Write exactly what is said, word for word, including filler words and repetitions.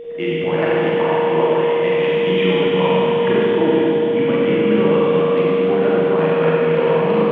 Important possible and each component, because always you might be in the middle of something or another client might be along those